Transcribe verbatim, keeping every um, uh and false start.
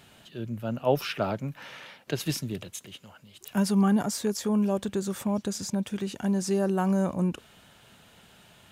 irgendwann aufschlagen. Das wissen wir letztlich noch nicht. Also meine Assoziation lautete sofort, dass es natürlich eine sehr lange und